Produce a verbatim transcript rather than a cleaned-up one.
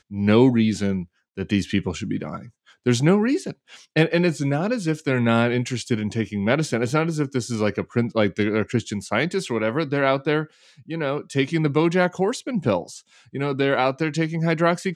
no reason that these people should be dying. There's no reason. And and it's not as if they're not interested in taking medicine. It's not as if this is like a print, like the Christian Scientist or whatever. They're out there, you know, taking the BoJack Horseman pills. You know, they're out there taking hydroxychloroquine.